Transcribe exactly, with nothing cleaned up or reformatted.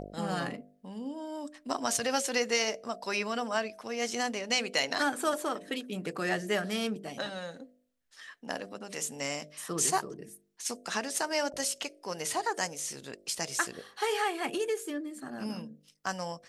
はい。うん。まあまあ、それはそれで、まあ、こういうものもある、こういう味なんだよね、みたいな。あ、そうそう、フィリピンってこういう味だよね、みたいな。うん。なるほどですね。そうです、さ、そうです。そっか、春雨私結構ね、サラダにする、したりあ、する。はいはいはい、いいですよね、サラダ。うん。あの、